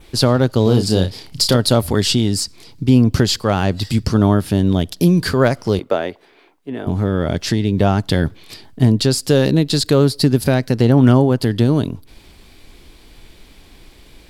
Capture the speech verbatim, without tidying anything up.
This article is, uh, it starts off where she is being prescribed buprenorphine, like incorrectly by, you know, her uh, treating doctor. And just, uh, and it just goes to the fact that they don't know what they're doing.